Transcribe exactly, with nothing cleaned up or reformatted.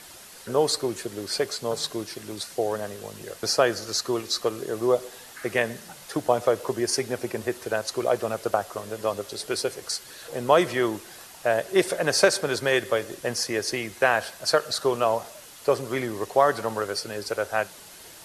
No school should lose six, no school should lose four in any one year. The size of the school at Scoil Iargua, again, two point five could be a significant hit to that school. I don't have the background, I don't have the specifics. In my view, uh, if an assessment is made by the N C S E that a certain school now doesn't really require the number of S N As that it had